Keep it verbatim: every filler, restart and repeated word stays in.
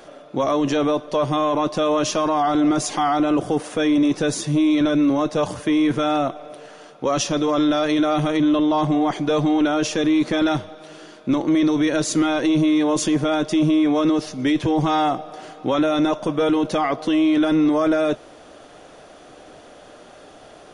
وأوجب الطهارة وشرع المسح على الخفين تسهيلا وتخفيفا. وأشهد أن لا إله إلا الله وحده لا شريك له، نؤمن بأسمائه وصفاته ونثبتها ولا نقبل تعطيلا ولا